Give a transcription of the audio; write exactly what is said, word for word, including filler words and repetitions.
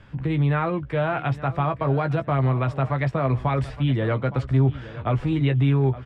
criminal que estafava per WhatsApp amb l'estafa aquesta del fals fill, allò que t'escriu el fill i et diu